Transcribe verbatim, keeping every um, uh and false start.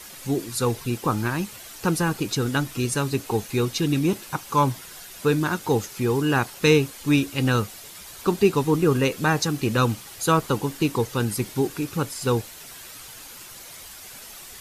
vụ dầu khí Quảng Ngãi tham gia thị trường đăng ký giao dịch cổ phiếu chưa niêm yết Upcom với mã cổ phiếu là pê quy en. Công ty có vốn điều lệ ba trăm tỷ đồng do Tổng công ty Cổ phần Dịch vụ Kỹ thuật Dầu